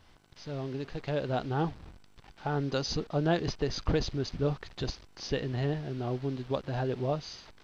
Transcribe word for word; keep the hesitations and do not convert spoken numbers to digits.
So I'm going to click out of that now. And I noticed this Christmas look just sitting here, and I wondered what the hell it was.